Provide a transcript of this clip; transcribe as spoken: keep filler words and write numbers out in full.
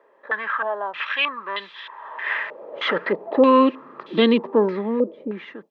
אני יכולה להבחין בין שוטטות, בין התפזרות שהיא שוטטות.